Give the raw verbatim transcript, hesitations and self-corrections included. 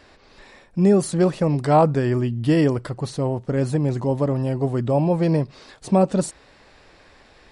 Nils Wilhelm Gade ili Gale, kako se ovo prezime izgovara u njegovoj domovini, smatra se